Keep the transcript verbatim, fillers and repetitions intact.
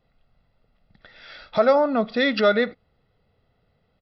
حالا اون نکته جالب